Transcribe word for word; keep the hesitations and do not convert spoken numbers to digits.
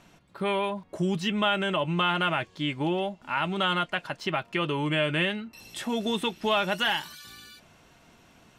그 고집 많은 엄마 하나 맡기고 아무나 하나 딱 같이 맡겨 놓으면은 초고속 부하 가자.